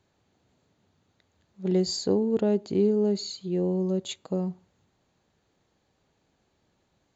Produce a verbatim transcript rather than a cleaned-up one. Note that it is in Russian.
в лесу родилась елочка